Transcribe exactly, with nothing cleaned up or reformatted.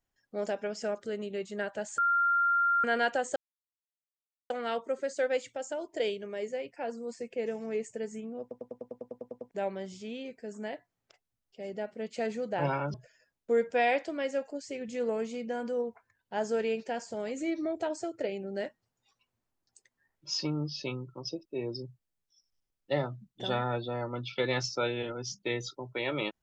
montar para você uma planilha de natação. Na natação lá o professor vai te passar o treino, mas aí caso você queira um extrazinho, dá umas dicas, né? Que aí dá para te ajudar. Ah. Por perto, mas eu consigo de longe ir dando as orientações e montar o seu treino, né? Sim, sim, com certeza. É, então, já, já é uma diferença esse ter esse acompanhamento.